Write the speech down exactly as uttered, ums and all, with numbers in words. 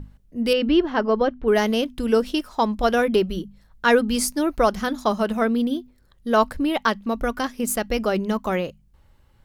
দেৱী ভাগৱত পুৰাণে তুলসীক সম্পদৰ দেৱী আৰু বিষ্ণুৰ প্ৰধান সহধৰ্মিনী, লক্ষ্মীৰ আত্মপ্ৰকাশ হিচাপে গণ্য কৰে।